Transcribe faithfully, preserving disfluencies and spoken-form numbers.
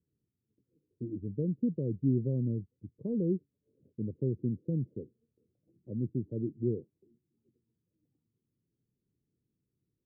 It was invented by Giovanni Piccoli in the fourteenth century, and this is how it works.